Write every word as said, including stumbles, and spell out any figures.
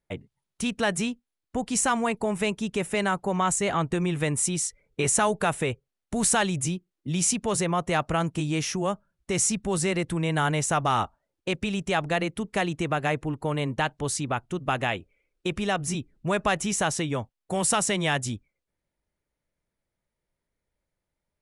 Tit la dit, pour qui ça moins convaincu que fait n'a commencé en deux mille vingt-six et ça ou café. Pour ça li dit, li supposément te apprendre que Yeshua te supposé retourner dans l'année sabbat. Et puis li te ap gade toute qualité bagay pour connaître date possible ak tout bagay. Et puis l'ap dit, moi pas dit ça c'est yon. Comme ça Seigneur dit.